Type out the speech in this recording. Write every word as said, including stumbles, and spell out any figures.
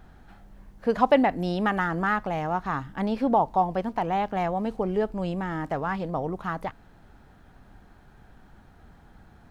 คือเขาเป็นแบบนี้มานานมากแล้วอะค่ะอันนี้คือบอกกองไปตั้งแต่แรกแล้วว่าไม่ควรเลือกนุ้ยมาแต่ว่าเห็นบอกว่าลูกค้าจะ